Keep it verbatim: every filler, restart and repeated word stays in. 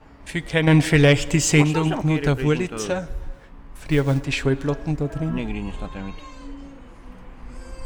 Viele kennen vielleicht die Sendung nur der Wurlitzer. Früher waren die Schallplatten da drin.